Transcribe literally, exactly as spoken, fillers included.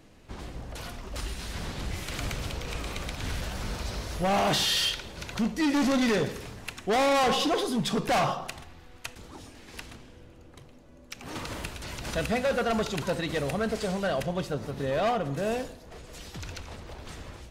와, 씨. 극딜 대전이네. 와, 힐 없었으면 졌다. 자, 팬가드 다들 한 번씩 좀 부탁드릴게요. 화면 터치 상단에 업 한 번씩 다 부탁드려요, 여러분들.